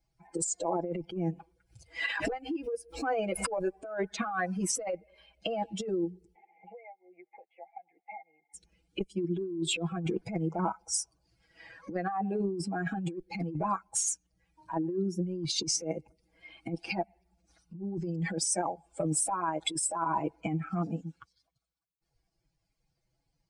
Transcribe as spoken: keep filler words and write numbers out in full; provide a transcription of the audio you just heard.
to start it again. When he was playing it for the third time, he said, Aunt Ju, where will you put your hundred pennies if you lose your hundred penny box? When I lose my hundred penny box, I lose me, she said, and kept moving herself from side to side and humming.